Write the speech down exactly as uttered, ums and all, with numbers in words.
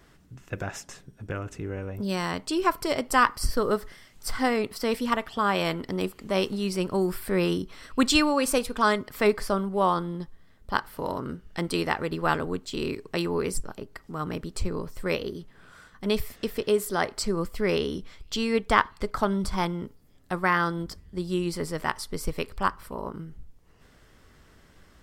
the best ability, really. Yeah. Do you have to adapt sort of tone? So if you had a client and they've, they're using all three, would you always say to a client, focus on one platform and do that really well? Or would you, are you always like, well, maybe two or three? And if, if it is like two or three, do you adapt the content around the users of that specific platform?